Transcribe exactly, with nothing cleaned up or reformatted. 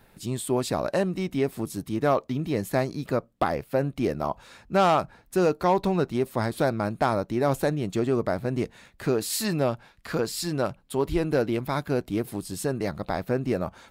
已经缩小了 ，M D 跌幅只跌掉 零点三一 个百分点哦。那这个高通的跌幅还算蛮大的，跌到 三点九九 个百分点。可是呢，可是呢，昨天的联发科跌幅只剩两个百分点了、哦。